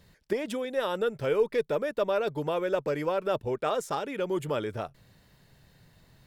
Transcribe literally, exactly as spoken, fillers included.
તે જોઈને આનંદ થયો કે તમે તમારા ગુમાવેલા પરિવારના ફોટા સારી રમૂજમાં લીધા.